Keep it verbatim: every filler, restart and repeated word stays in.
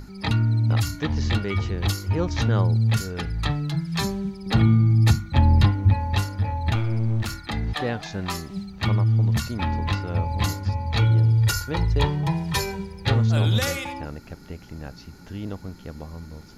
Nou, dit is een beetje heel snel de versen vanaf honderdtien tot uh, honderddrieëntwintig. En dan snel gaan. Ik heb declinatie drie nog een keer behandeld.